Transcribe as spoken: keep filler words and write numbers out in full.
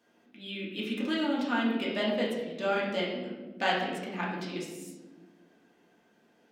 You if you complete it on time, you get benefits. If you don't, then bad things can happen to you s